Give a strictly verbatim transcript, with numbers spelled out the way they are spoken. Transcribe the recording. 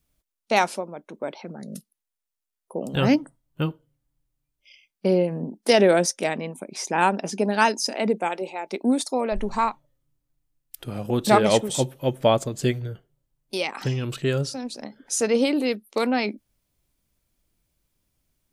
derfor måtte du godt have mange koner, ja. Ikke? Jo. Øhm, det er det jo også gerne inden for islam. Altså generelt, så er det bare det her, det udstråler, du har Du har råd til at op, op, opvartre tingene. Ja. Tingene måske også. Så det hele det bunder i